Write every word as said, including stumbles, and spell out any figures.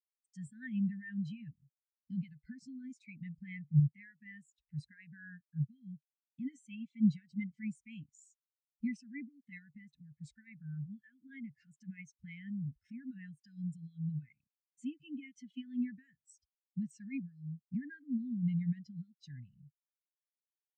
designed around you. You'll get a personalized treatment plan from a therapist, prescriber, or both in a safe and judgment-free space. Your Cerebral therapist or prescriber will outline a customized plan with clear milestones along the way, so you can get to feeling your best. With Cerebral, you're not alone in your mental health journey.